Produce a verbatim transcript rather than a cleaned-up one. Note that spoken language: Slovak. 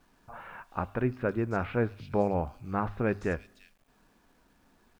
a tridsaťjeden celá šesť bolo na svete.